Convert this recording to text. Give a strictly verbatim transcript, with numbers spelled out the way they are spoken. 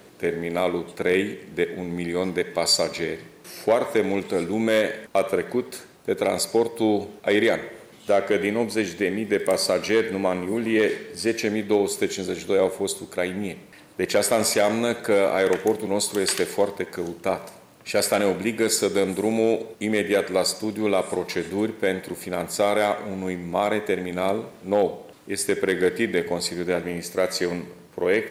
terminalul trei de un milion de pasageri. Foarte multă lume a trecut pe transportul aerian. Dacă din optzeci de mii de pasageri numai în iulie, zece mii două sute cincizeci și doi au fost ucrainieni. Deci asta înseamnă că aeroportul nostru este foarte căutat. Și asta ne obligă să dăm drumul imediat la studiu, la proceduri pentru finanțarea unui mare terminal nou. Este pregătit de Consiliul de Administrație un proiect